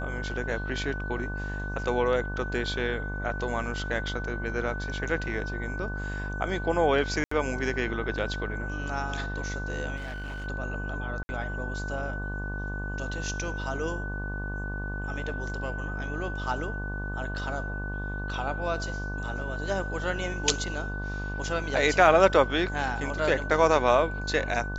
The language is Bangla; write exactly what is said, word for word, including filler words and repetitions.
আমি সেটাকে অ্যাপ্রিসিয়েট করি। এত বড় একটা দেশে এত মানুষকে একসাথে বেঁধে রাখছে, সেটা ঠিক আছে, কিন্তু আমি কোনো ওয়েব সিরিজ বা মুভি দেখে এগুলোকে জাজ করি না। না, তোর সাথে আমি একমত হতে পারলাম না। ভারতীয় আইন ব্যবস্থা যথেষ্ট ভালো, আমি এটা বলতে পারবো না। আমি বলবো ভালো আর খারাপও, খারাপও আছে ভালোও আছে। যাই হোক, ওটা নিয়ে আমি বলছি না, ওসব আমি এটা আলাদা টপিক। কিন্তু একটা কথা ভাব, যে এত